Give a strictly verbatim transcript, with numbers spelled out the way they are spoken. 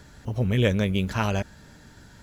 เพราะผมไม่เหลือเงินกินข้าวแล้ว